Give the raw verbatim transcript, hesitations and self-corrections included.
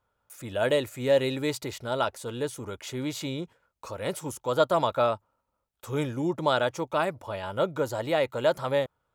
Philadelphia railway स्टेशनालागसल्ल्या सुरक्षेविशीं खरेंच हुस्को जाता म्हाका. थंय लुटमाराच्यो कांय भयानक गजाली आयकल्यात हांवें.